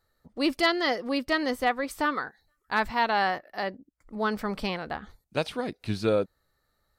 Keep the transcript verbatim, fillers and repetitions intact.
We've done the we've done this every summer. I've had a, a one from Canada. That's right, because uh,